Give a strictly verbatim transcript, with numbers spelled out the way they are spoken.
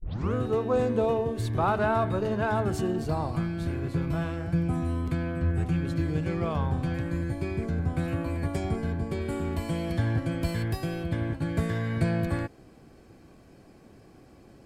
Through the window, spied Albert in Alice's arms. He was a man, but he was doing her wrong.